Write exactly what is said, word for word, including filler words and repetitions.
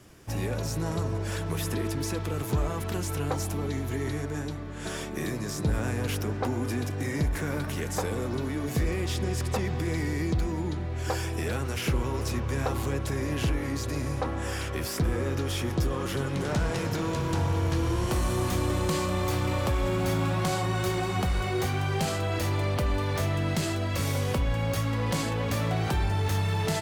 Я знал, мы встретимся, прорвав пространство и время, и не зная, что будет и как, я целую вечность к тебе иду. Я нашел тебя в этой жизни и в следующей тоже найду.